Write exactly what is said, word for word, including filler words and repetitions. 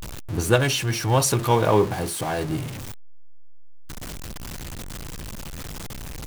بس ده مش مش ممثل قوي قوي، بحسه عادي.